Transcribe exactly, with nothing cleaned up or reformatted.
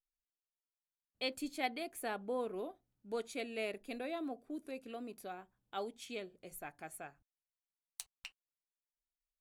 E tich adek saa aboro, boche ler kendo yamo kutho e kilomita auchiel e saa ka saa.